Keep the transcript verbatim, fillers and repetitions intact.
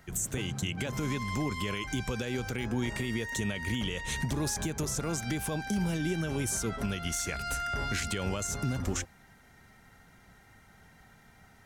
Стейки, готовит бургеры и подает рыбу и креветки на гриле, брускетту с ростбифом и малиновый суп на десерт. Ждем вас на Пушкина.